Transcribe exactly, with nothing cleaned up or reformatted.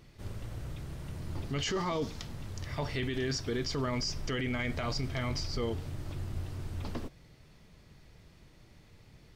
I'm not sure how how heavy it is, but it's around thirty-nine thousand pounds, so